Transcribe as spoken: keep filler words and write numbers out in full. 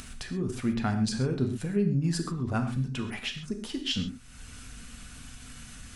two or three times heard a very musical laugh in the direction of the kitchen.